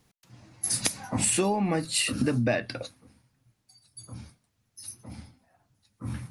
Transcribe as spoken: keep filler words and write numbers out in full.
So much the better.